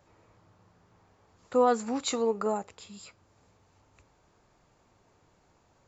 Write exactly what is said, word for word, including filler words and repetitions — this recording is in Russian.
кто озвучивал гадкий